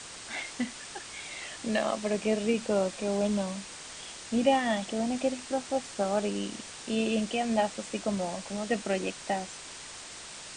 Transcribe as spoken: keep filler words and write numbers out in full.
No, pero qué rico, qué bueno. Mira, qué bueno que eres profesor y, y ¿en qué andas así como, cómo te proyectas?